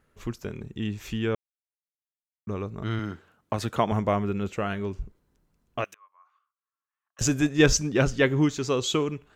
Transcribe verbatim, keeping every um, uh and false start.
fuldstændig, i fire eller sådan noget. Mm. Og så kommer han bare med den der triangle. Og det var bare... Altså, det, jeg, sådan, jeg, jeg kan huske, jeg sad og så den,